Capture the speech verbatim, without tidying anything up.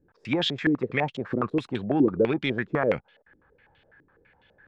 Съешь еще этих мягких французских булок, да выпей же чаю.